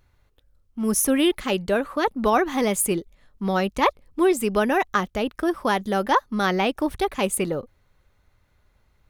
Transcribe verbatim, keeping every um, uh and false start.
মুছুৰীৰ খাদ্যৰ সোৱাদ বৰ ভাল আছিল। মই তাত মোৰ জীৱনৰ আটাইতকৈ সোৱাদ লগা মালাই কোফটা খাইছিলোঁ।